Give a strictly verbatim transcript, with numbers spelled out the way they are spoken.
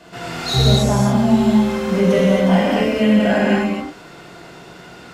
Suasananya beda dan tak ingin berakhir.